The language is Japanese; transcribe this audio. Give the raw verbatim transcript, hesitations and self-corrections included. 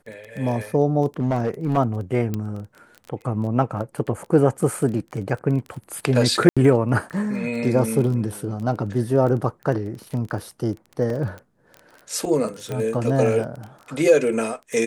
まあそうえ思うと、まあ今のゲームとかもなんかちょっと複雑すぎて逆にとっつきにくー確かいような に。う気がするんですが、ーん。なんかビジュアルばっかり進化していって、そうなんですよね。なんかだから、ね、リアルな絵